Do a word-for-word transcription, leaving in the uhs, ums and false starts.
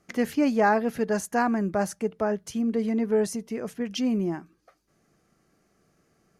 vier Jahre für das Damenbasketballteam der University of Virginia.